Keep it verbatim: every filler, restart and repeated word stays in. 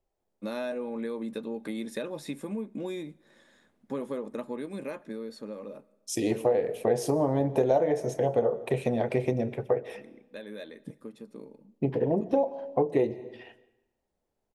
Leo Vita tuvo que irse, algo así. Fue muy, muy, bueno, fue, transcurrió muy rápido eso, la verdad. Sí, fue, Pero, fue sumamente larga esa saga, pero qué genial, qué genial que fue. sí, dale, dale, te escucho tu, Mi tu pregunta, pregunta. ok.